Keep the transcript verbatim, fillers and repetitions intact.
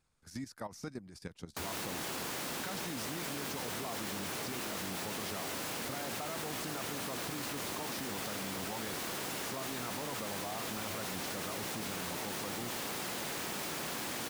Získal sedemdesiatšesť hlasov. Každý z nich niečo od Vládimu Cirkadín podržal. Traja Tarabovci napríklad prístup skoršieho termínu volieb. Flaviena Vorobelová, náhradnička za odsúdeného Kotlegu,